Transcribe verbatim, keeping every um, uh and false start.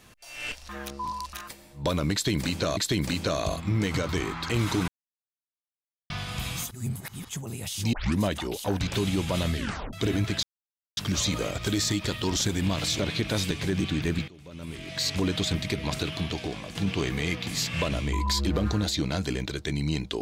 Banamex te invita, te invita a Megadeth en con diez de mayo, Auditorio Banamex. Preventa exclusiva trece y catorce de marzo. Tarjetas de crédito y débito Banamex. Boletos en ticketmaster punto com punto m x. Banamex, el Banco Nacional del Entretenimiento.